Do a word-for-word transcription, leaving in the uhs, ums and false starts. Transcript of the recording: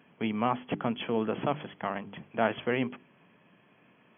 we must control the surface current. That is very important.